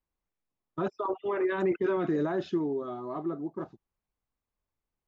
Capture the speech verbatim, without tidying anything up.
بس عموما يعني كده ما تقلقش و- وقابلك بكره في